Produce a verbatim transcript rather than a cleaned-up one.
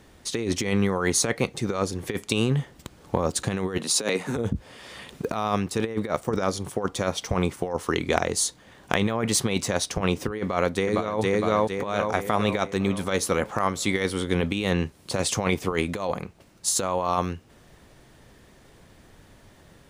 Today is January second, two thousand fifteen. Well, it's kind of weird to say. um, today I've got four thousand four test twenty-four for you guys. I know I just made test twenty-three about a day ago, a day ago day but ago, I finally got the new device that I promised you guys was going to be in test twenty-three going. So, um...